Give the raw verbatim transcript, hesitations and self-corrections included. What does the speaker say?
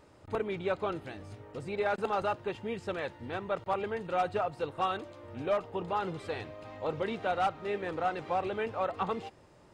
पर media conference वजीर आजम आजाद कश्मीर समेत मेंबर पार्लियामेंट राजा अफजल खान, लॉर्ड कुर्बान हुसैन और बड़ी तादाद में मेंबरान पार्लियामेंट और अहम